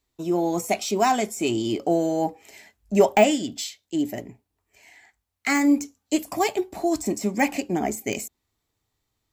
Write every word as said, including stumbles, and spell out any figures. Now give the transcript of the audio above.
your sexuality or your age even. And it's quite important to recognize this.